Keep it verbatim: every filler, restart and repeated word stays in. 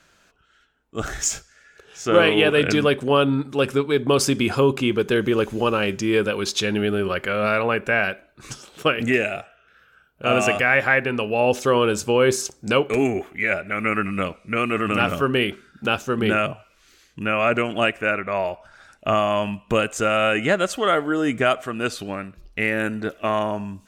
So, right, yeah, they do like one, like the, it'd mostly be hokey, but there'd be like one idea that was genuinely like, oh, I don't like that. Like, yeah. Oh, there's uh, a guy hiding in the wall throwing his voice. Nope. Oh, yeah. No, no, no, no, no. No, no, no, no. Not no. for me. Not for me. No. No, I don't like that at all. Um, but uh, yeah, that's what I really got from this one. And um,